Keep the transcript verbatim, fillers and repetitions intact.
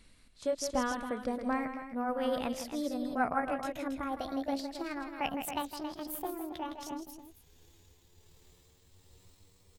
Ships bound for Denmark, Norway, and Sweden were ordered to come by the English Channel for inspection and sailing directions.